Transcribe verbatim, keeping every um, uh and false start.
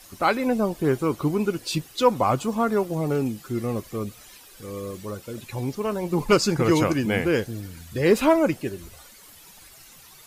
딸리는 상태에서 그분들을 직접 마주하려고 하는 그런 어떤 어 뭐랄까 경솔한 행동을 하시는 그렇죠. 경우들이 있는데 네. 음. 내상을 입게 됩니다.